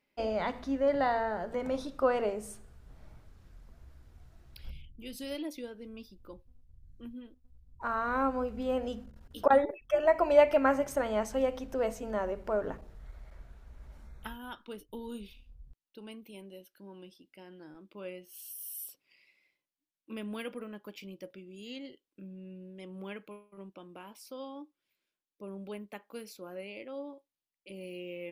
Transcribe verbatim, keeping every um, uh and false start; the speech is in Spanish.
Eh, aquí de la de México eres. Yo soy de la Ciudad de México. Ujú. Ah, muy bien. ¿Y ¿Y cuál, tú? qué es la comida que más extrañas? Soy aquí tu vecina de Puebla. Ah, pues, uy, tú me entiendes como mexicana. Pues me muero por una cochinita pibil, mm, me muero por un pambazo, por un buen taco de suadero.